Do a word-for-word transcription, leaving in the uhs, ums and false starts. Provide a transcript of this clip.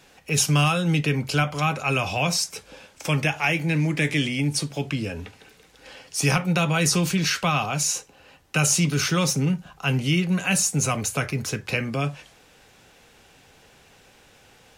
es mal mit dem Klapprad à la Horst von der eigenen Mutter geliehen zu probieren. Sie hatten dabei so viel Spaß, dass sie beschlossen, an jedem ersten Samstag im September